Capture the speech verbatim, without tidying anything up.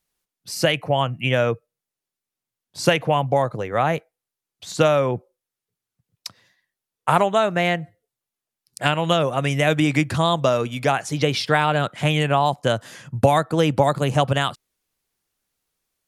Saquon, you know, Saquon Barkley, right? So, I don't know, man. I don't know. I mean, that would be a good combo. You got C J Stroud out, handing it off to Barkley, Barkley helping out